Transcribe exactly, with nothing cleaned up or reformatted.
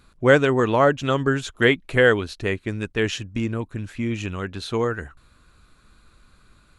Where there were large numbers, great care was taken that there should be no confusion or disorder.